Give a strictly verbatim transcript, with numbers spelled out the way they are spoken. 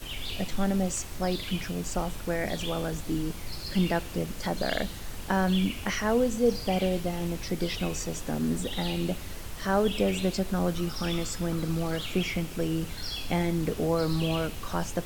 autonomous flight control software as well as the conductive tether. Um, how is it better than traditional systems, and how does the technology harness wind more efficiently and or more cost